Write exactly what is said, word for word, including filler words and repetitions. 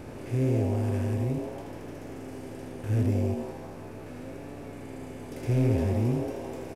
हे Murari Hari हे Hari